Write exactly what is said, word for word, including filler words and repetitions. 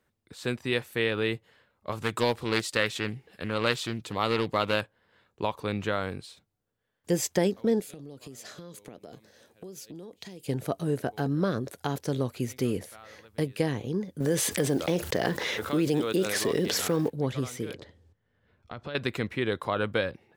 Cynthia Fairley of the Gore Police Station in relation to my little brother, Lachlan Jones. The statement from Lockie's half-brother was not taken for over a month after Lockie's death. Again, this is an actor reading excerpts from what he said. I played the computer quite a bit,